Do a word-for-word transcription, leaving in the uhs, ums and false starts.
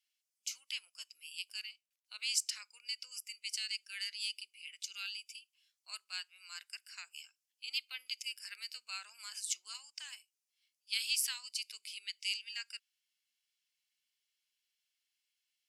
چھوٹے مقدمے یہ کریں۔ ابھی اس ٹھاکر نے تو اس دن بیچارے گڑریے کی بھیڑ چرا لی تھی اور بعد میں مار کر کھا گیا۔ انہیں پنڈت کے گھر میں تو بارہ ماس جوا ہوتا ہے۔ یہی ساہو جی تو گھی میں تیل ملا کر